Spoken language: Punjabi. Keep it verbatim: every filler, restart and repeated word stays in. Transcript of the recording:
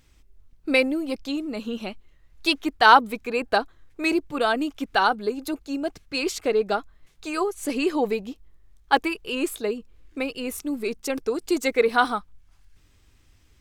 ਮੈਨੂੰ ਯਕੀਨ ਨਹੀਂ ਹੈ ਕੀ ਕਿਤਾਬ ਵਿਕਰੇਤਾ ਮੇਰੀ ਪੁਰਾਣੀ ਕਿਤਾਬ ਲਈ ਜੋ ਕੀਮਤ ਪੇਸ਼ ਕਰੇਗਾ ਕੀ ਉਹ ਸਹੀ ਹੋਵੇਗੀ, ਅਤੇ ਇਸ ਲਈ ਮੈਂ ਇਸ ਨੂੰ ਵੇਚਣ ਤੋਂ ਝਿਜਕ ਰਿਹਾ ਹਾਂ।